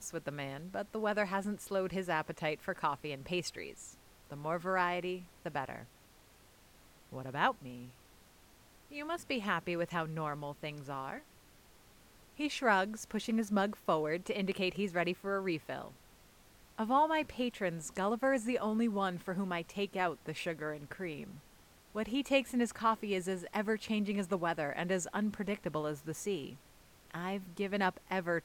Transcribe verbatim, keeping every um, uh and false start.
with the man, but the weather hasn't slowed his appetite for coffee and pastries. The more variety, the better. What about me? You must be happy with how normal things are. He shrugs, pushing his mug forward to indicate he's ready for a refill. Of all my patrons, Gulliver is the only one for whom I take out the sugar and cream. What he takes in his coffee is as ever-changing as the weather and as unpredictable as the sea. I've given up ever